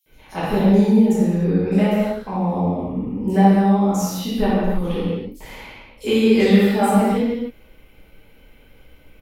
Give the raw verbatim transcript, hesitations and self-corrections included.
a permis de mettre en avant un super beau projet. Et je ferai un sacré